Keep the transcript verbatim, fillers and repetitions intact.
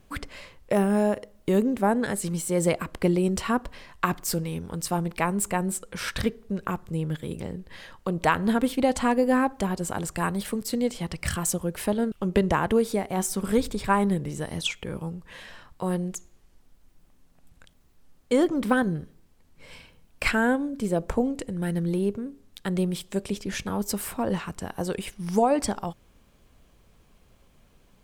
äh, irgendwann, als ich mich sehr, sehr abgelehnt habe, abzunehmen. Und zwar mit ganz, ganz strikten Abnehmregeln. Und dann habe ich wieder Tage gehabt, da hat das alles gar nicht funktioniert. Ich hatte krasse Rückfälle und bin dadurch ja erst so richtig rein in diese Essstörung. Und irgendwann kam dieser Punkt in meinem Leben, an dem ich wirklich die Schnauze voll hatte. Also ich wollte auch